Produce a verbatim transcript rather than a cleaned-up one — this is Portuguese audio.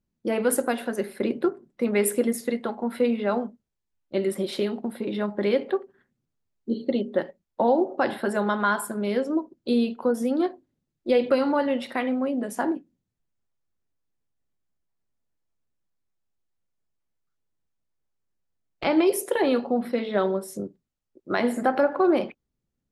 E aí você pode fazer frito. Tem vezes que eles fritam com feijão. Eles recheiam com feijão preto e frita. Ou pode fazer uma massa mesmo e cozinha. E aí põe um molho de carne moída, sabe? É meio estranho com feijão, assim. Mas dá pra comer.